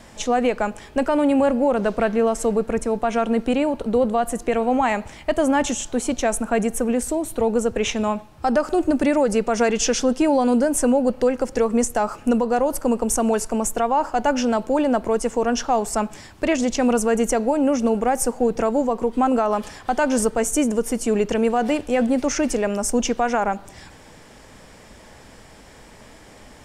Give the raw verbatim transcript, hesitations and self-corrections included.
человека. Накануне мэр города продлил особый противопожарный период до двадцать первого мая. Это значит, что сейчас находиться в лесу строго запрещено. Отдохнуть на природе и пожарить шашлыки улан-удэнцы могут только в трех местах – на Богородском и Комсомольском островах, а также на поле напротив Оранж-хауса. Прежде чем разводить огонь, нужно убрать сухую траву вокруг мангала, а также запастись двадцатью литрами воды и огнетушителем на случай пожара.